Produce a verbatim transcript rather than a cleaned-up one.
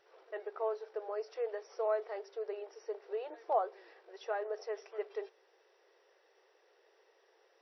And because of the moisture in the soil, thanks to the incessant rainfall, the child must have slipped and